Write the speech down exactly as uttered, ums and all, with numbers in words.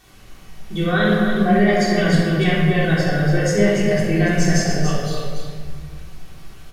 Joan va direccionar els vuit llampions de l'església i castigant sacerdots.